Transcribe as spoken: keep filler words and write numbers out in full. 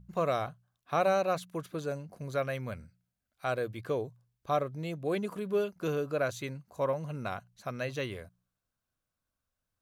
राजउलाफादफोरा हाड़ा राजपुतफोरजों खुंजानायमोन आरो बिखौ भारतनि बयनिख्रुइबो गोहो गोरासिन खरं होनना साननाय जायो।